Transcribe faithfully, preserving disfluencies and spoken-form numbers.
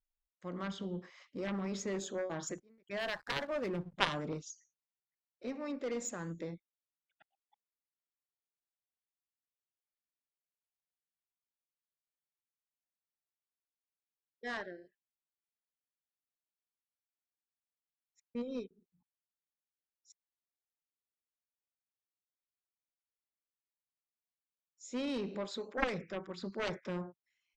formar su, digamos, irse de su hogar, se tiene que quedar a cargo de los padres. Es muy interesante. Claro, sí, sí, por supuesto, por supuesto.